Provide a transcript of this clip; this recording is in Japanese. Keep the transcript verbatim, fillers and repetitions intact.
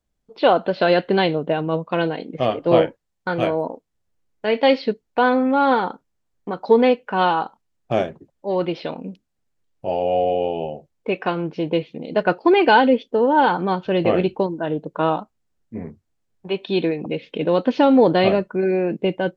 こっちは私はやってないのであんまわからないんですけあ、はい。ど、あはい。の、大体出版は、まあ、コネか、はい。オーディションっああ、て感じですね。だからコネがある人は、まあ、それで売りはい。込んだりとかうん。できるんですけど、私はもう大はい。学出た